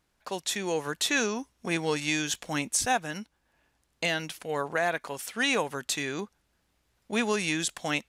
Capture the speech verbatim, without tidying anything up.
Radical two over two, we will use zero point seven, and for radical three over two, we will use zero point